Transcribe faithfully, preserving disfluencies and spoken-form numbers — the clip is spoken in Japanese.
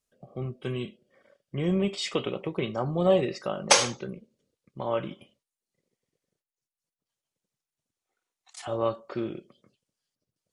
本当に、ニューメキシコとか特になんもないですからね、本当に。周り。砂漠。